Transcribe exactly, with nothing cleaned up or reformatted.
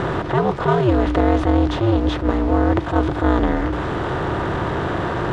I will call you if there is any change, my word of honor.